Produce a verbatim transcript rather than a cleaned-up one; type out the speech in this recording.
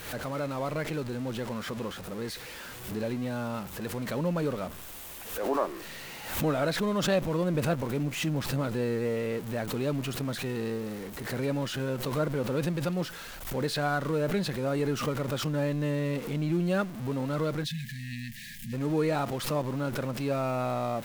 La cámara navarra que lo tenemos ya con nosotros a través de la línea telefónica. Uno Mayorga. Seguro. Bueno, la verdad es que uno no sabe por dónde empezar porque hay muchísimos temas de, de actualidad, muchos temas que, que querríamos eh, tocar, pero otra vez empezamos por esa rueda de prensa que daba ayer Eusko Alkartasuna en, eh, en Iruña. Bueno, una rueda de prensa que de nuevo ya apostaba por una alternativa